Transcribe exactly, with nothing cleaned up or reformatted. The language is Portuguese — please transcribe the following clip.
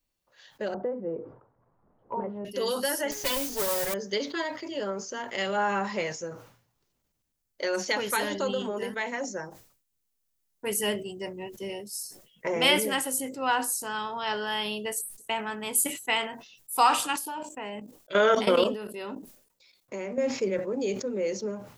Pela T V. Oh, Mas todas as seis horas, desde que eu era criança, ela reza. Ela se afasta de todo linda. mundo e vai rezar. Coisa linda, meu Deus. É. Mesmo nessa situação, ela ainda permanece fé, forte na sua fé. Uhum. É lindo, viu? É, minha filha, é bonito mesmo.